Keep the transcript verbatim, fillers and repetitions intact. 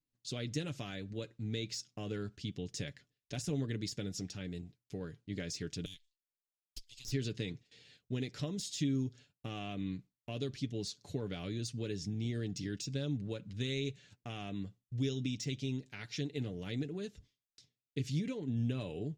So identify what makes other people tick. That's the one we're going to be spending some time in for you guys here today. Because here's the thing. When it comes to um, other people's core values, what is near and dear to them, what they um, will be taking action in alignment with, if you don't know